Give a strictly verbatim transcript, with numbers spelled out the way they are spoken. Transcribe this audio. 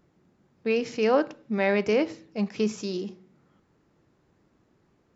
Rayfield Meredith and Krissy